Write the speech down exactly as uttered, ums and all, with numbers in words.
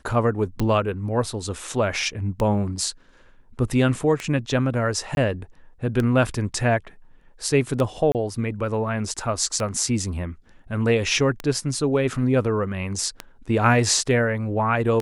covered with blood and morsels of flesh and bones, but the unfortunate Jemadar's head had been left intact, save for the holes made by the lion's tusks on seizing him, and lay a short distance away from the other remains, the eyes staring wide open